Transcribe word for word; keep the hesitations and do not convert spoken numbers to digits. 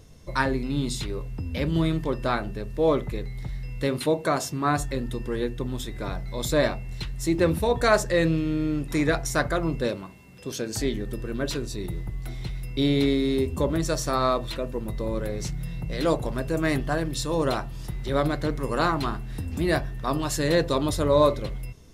al inicio es muy importante porque te enfocas más en tu proyecto musical. O sea, si te enfocas en tirar, sacar un tema, tu sencillo, tu primer sencillo, y comienzas a buscar promotores, eh, loco, méteme en tal emisora, llévame a tal programa, mira, vamos a hacer esto, vamos a hacer lo otro.